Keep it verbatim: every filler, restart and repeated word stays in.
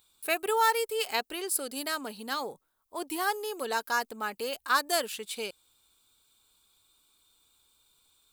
ફેબ્રુઆરીથી April સુધીના મહિનાઓ ઉદ્યાનની મુલાકાત માટે આદર્શ છે.